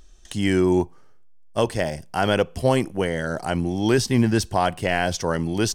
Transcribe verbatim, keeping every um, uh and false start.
you, okay, I'm at a point where I'm listening to this podcast or I'm listening